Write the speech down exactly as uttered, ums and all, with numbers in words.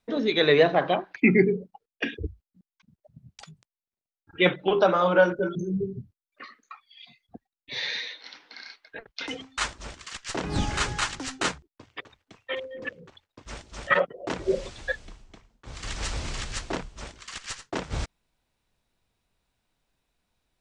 Esto sí que le voy a sacar. Qué puta me va a durar el celular.